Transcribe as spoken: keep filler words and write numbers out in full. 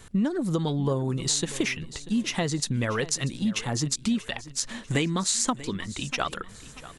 None of them alone is sufficient. Each has its merits and each has its defects. They must supplement each other.